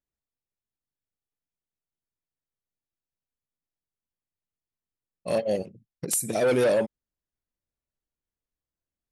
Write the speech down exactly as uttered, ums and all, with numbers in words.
اه، استدعاء ولي امر.